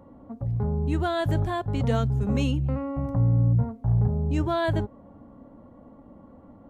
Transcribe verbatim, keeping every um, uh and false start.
You are the puppy dog for me. You are the